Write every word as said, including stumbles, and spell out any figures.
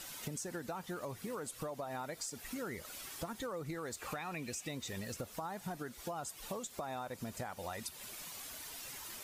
Consider Doctor Ohhira's probiotics superior. Doctor Ohhira's crowning distinction is the five hundred plus postbiotic metabolites